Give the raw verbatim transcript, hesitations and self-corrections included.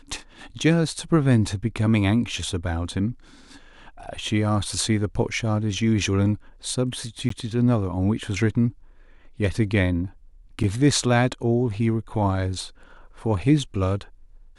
just to prevent her becoming anxious about him. Uh, she asked to see the potsherd as usual and substituted another on which was written, "Yet again, give this lad all he requires, for his blood